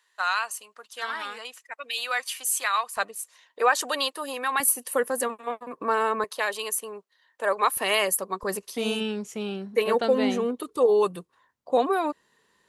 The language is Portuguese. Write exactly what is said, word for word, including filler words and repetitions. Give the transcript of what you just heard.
assim, porque uhum. ai, aí ficava meio artificial, sabe? Eu acho bonito o rímel, mas se tu for fazer uma, uma maquiagem, assim, para alguma festa, alguma coisa que sim, sim. tenha eu o também. Conjunto todo. Como eu